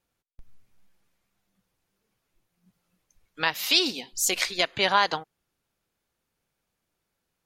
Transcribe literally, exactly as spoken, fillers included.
Ma fille! s'écria Peyrade en